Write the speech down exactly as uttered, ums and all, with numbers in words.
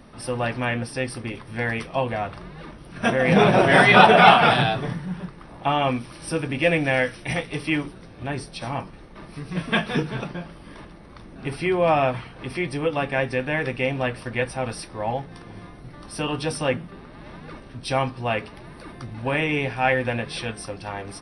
So like my mistakes will be very oh god, very uh, very oh god. Yeah. Um, so the beginning there, if you nice jump. If you uh, if you do it like I did there, the game like forgets how to scroll, so it'll just like jump like way higher than it should sometimes.